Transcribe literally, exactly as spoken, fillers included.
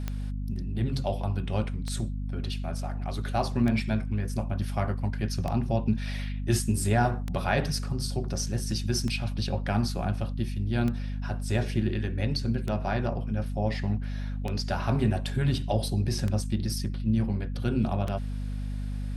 nimmt auch an Bedeutung zu, würde ich mal sagen. Also Classroom Management, um jetzt nochmal die Frage konkret zu beantworten, ist ein sehr breites Konstrukt. Das lässt sich wissenschaftlich auch gar nicht so einfach definieren, hat sehr viele Elemente mittlerweile auch in der Forschung. Und da haben wir natürlich auch so ein bisschen was wie Disziplinierung mit drin, aber da